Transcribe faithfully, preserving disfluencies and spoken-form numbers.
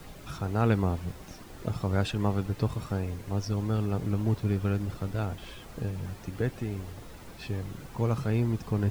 הכנה למוות, החוויה של מוות בתוך החיים, מה זה אומר למות ולהיוולד מחדש, הטיבטים, שכל החיים מתכוננים